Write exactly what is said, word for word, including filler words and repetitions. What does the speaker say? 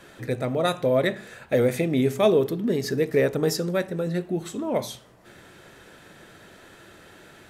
decretar moratória, aí o F M I falou, tudo bem, você decreta, mas você não vai ter mais recurso nosso.